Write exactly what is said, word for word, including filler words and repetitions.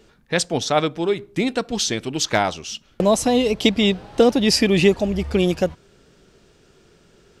responsável por oitenta por cento dos casos. Nossa equipe, tanto de cirurgia como de clínica,